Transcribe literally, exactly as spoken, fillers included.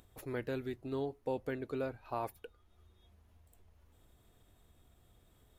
of metal with no perpendicular haft.